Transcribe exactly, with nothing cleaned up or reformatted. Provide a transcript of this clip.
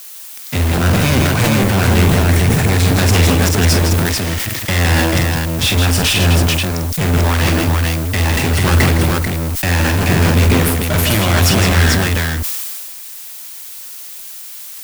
And she messaged him in the morning, in the morning, and he was working, working, and maybe a few hours later, later.